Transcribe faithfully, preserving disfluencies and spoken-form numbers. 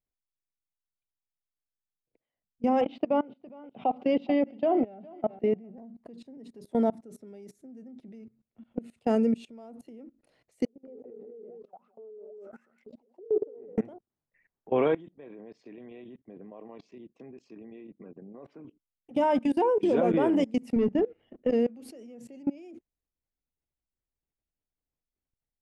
Ya işte ben işte ben haftaya şey yapacağım ya. Haftaya değil ya. Kaçın işte son haftası Mayıs'ın. Dedim ki bir hafif kendimi şımartayım. Senin Oraya gitmedim. ve Selimiye'ye gitmedim. Marmaris'e gittim de Selimiye'ye gitmedim. Nasıl? ya güzel Güzel diyorlar. bir yer Ben de mi? gitmedim. Ee, bu se- ya Selimiye'ye